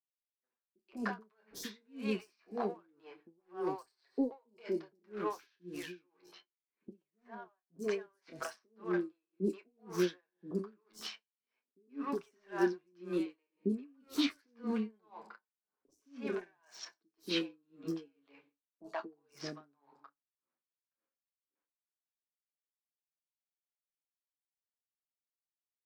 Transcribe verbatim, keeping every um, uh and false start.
Как бы шевелись в корне волос, о, это дрожь и жуть. И зал делалась просторней, и уже грудь. И руки сразу в деле, и мы чувствовали ног. Семь раз в течение недели такой звонок.